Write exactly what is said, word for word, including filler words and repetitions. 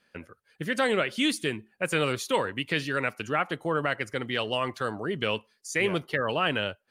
Denver. If you're talking about Houston, that's another story because you're going to have to draft a quarterback. It's going to be a long-term rebuild. Same yeah. with Carolina.